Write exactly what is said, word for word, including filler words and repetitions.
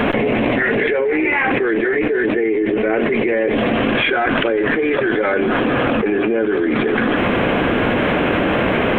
Joey, for a Dirty Thursday, is about to get shocked by a taser gun in his nether region.